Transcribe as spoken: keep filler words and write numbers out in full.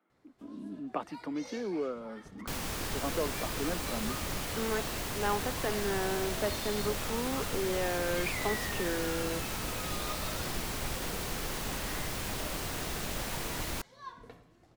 une partie de ton métier ou euh, pour un peur du personnel, c'est un métier? Oui, bah, en fait ça me passionne beaucoup et euh, je pense que